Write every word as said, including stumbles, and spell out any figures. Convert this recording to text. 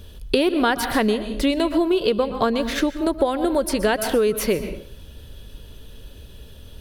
এর মাঝখানে তৃণভূমি এবং অনেক শুকনো পর্ণমোচী গাছ রয়েছে।